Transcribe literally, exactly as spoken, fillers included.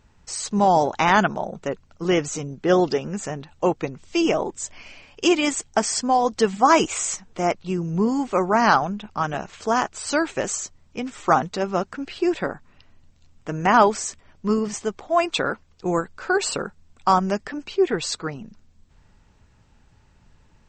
small animal that lives in buildings and open fields. It is a small device that you move around on a flat surface in front of a computer. The mouse moves the pointer or cursor on the computer screen.